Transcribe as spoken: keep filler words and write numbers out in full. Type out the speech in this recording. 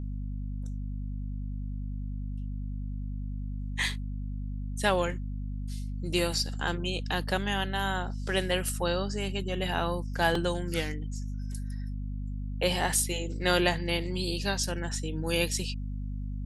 Sabor. Dios, a mí acá me van a prender fuego si es que yo les hago caldo un viernes. Es así, no, las nen, mis hijas son así, muy exigentes.